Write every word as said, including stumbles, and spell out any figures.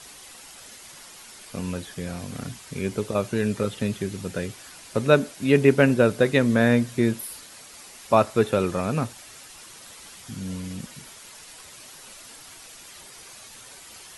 समझ गया मैं। ये तो काफ़ी इंटरेस्टिंग चीज़ बताई। मतलब ये डिपेंड करता है कि मैं किस पाथ पे चल रहा है ना। हम्म,